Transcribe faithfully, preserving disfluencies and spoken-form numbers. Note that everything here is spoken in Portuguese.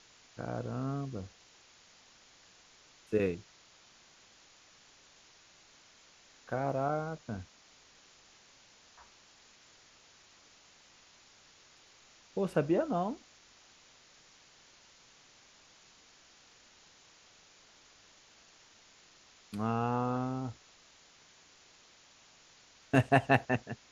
Caramba. Sei. Caraca. Pô, sabia não. Ah.